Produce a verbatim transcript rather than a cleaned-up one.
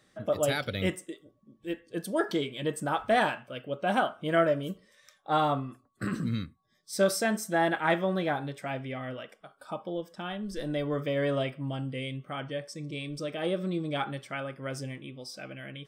but it's like happening. it's it, it, it's working and it's not bad. Like, what the hell? You know what I mean? Um, mm-hmm. So since then, I've only gotten to try V R like a couple of times, and they were very like mundane projects and games. Like, I haven't even gotten to try like Resident Evil seven or anything